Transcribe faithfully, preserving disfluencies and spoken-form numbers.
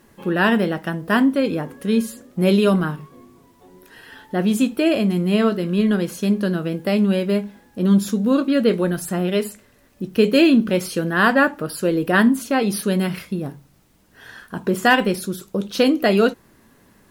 popular de la cantante y actriz Nelly Omar. La visité en enero de mil novecientos noventa y nueve en un suburbio de Buenos Aires y quedé impresionada por su elegancia y su energía. A pesar de sus ochenta y ocho